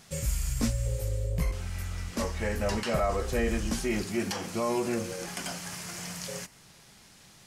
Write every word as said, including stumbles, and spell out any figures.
Okay, now we got our potatoes. You see it's getting golden.